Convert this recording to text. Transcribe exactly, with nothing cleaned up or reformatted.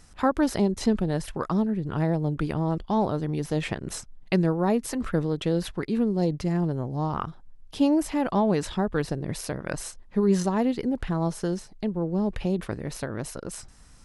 Harpers and timpanists were honored in Ireland beyond all other musicians, and their rights and privileges were even laid down in the law. Kings had always harpers in their service, who resided in the palaces and were well paid for their services.